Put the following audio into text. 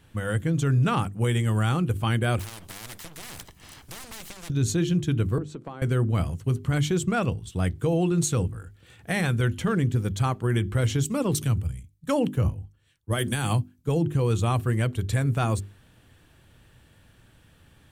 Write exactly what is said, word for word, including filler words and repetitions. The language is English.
Americans are not waiting around to find out the decision to diversify their wealth with precious metals like gold and silver, and they're turning to the top-rated precious metals company, Goldco. Right now, Goldco is offering up to ten thousand dollars